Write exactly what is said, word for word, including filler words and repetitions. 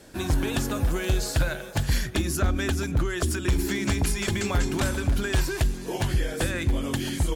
He's based on grace. His amazing grace till infinity be my dwelling place. Oh yes, hey. One of these